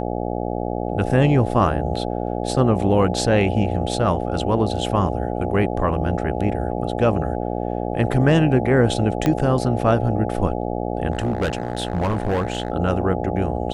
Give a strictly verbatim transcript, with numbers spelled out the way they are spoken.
Nathaniel Fiennes, son of Lord Say, he himself, as well as his father, a great parliamentary leader, was governor, and commanded a garrison of two thousand five hundred foot and two regiments, one of horse, another of dragoons,